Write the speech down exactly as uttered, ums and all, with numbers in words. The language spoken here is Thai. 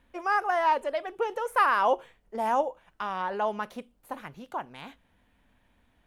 ดีมากเลยอ่ะจะได้เป็นเพื่อนเจ้าสาวแล้วอ่าเรามาคิดสถานที่ก่อนไหม